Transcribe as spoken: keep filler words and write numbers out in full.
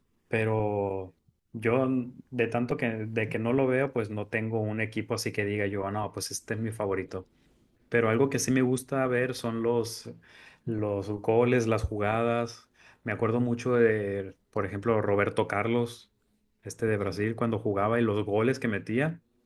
pero yo de tanto que, de que no lo veo, pues no tengo un equipo así que diga yo, "Ah, no, pues este es mi favorito". Pero algo que sí me gusta ver son los, los goles, las jugadas. Me acuerdo mucho de, por ejemplo, Roberto Carlos, este de Brasil, cuando jugaba y los goles que metía.